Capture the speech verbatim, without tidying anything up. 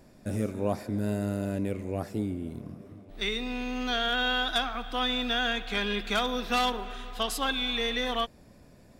الرحمن الرحيم إنا أعطيناك الكوثر فصل لربك